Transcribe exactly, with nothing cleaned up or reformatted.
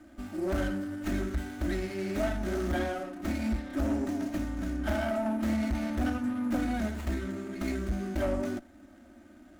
One, two, three, and around we go. How many numbers do you know?